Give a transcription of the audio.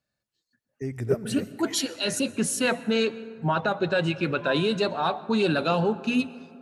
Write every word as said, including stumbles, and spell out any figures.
एकदम मुझे सही। कुछ ऐसे किस्से अपने माता-पिता जी के बताइए जब आपको ये लगा हो कि